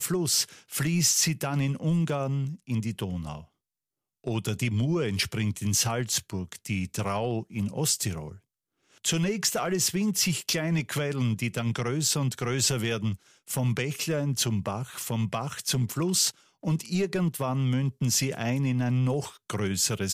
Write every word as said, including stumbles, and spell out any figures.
Fluss fließt sie dann in Ungarn in die Donau. Oder die Mur entspringt in Salzburg, die Drau in Osttirol. Zunächst alles winzig kleine Quellen, die dann größer und größer werden, vom Bächlein zum Bach, vom Bach zum Fluss, und irgendwann münden sie ein in ein noch größeres